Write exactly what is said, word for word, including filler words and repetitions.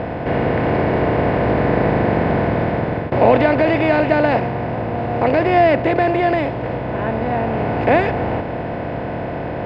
और जी अंकल जी की हाल चाल है? अंकल जी इत्थे पैंदियां ने?